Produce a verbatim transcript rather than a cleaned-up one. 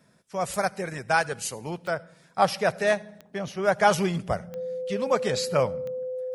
Foi uma fraternidade absoluta, acho que até, penso eu, é caso ímpar, que numa questão